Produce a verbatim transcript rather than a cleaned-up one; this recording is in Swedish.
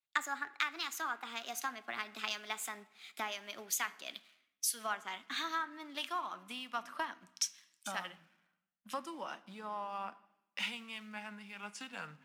Alltså han, även när jag sa att det här, jag stör mig på det här, det här gör mig ledsen, det här gör mig osäker, så var det så här, haha, men lägg av, det är ju bara ett skämt. Så här. Ja. Vadå? Jag hänger med henne hela tiden.